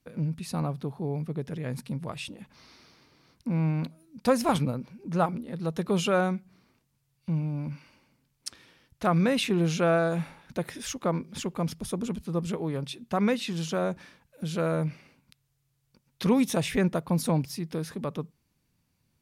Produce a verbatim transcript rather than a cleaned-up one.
pisana w duchu wegetariańskim właśnie. To jest ważne dla mnie, dlatego że ta myśl, że tak szukam, szukam sposobu, żeby to dobrze ująć. Ta myśl, że, że Trójca Święta Konsumpcji, to jest chyba to